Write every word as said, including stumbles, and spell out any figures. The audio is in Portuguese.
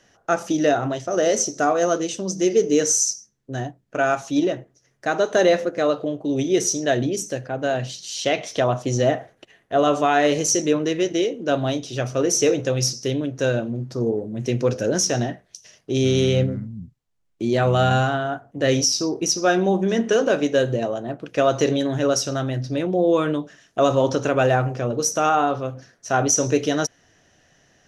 A filha, a mãe falece e tal, e ela deixa uns D V Ds, né, para a filha. Cada tarefa que ela concluir, assim, da lista, cada cheque que ela fizer, ela vai receber um D V D da mãe que já faleceu, então isso tem muita, muito, muita importância, né? E Hum, e ela, daí isso, isso vai movimentando a vida dela, né? Porque ela termina um relacionamento meio morno, ela volta a trabalhar com o que ela gostava, sabe? São pequenas